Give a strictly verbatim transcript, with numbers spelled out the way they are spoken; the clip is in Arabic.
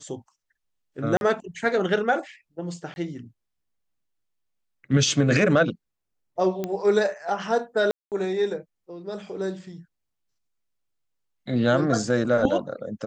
سكر. انما اه اكل حاجه من غير ملح ده مستحيل. مش من غير ملح. او قليل حتى لو قليله، لو الملح قليل فيها. يا عم الملح ازاي؟ لا لا لا, لا. انت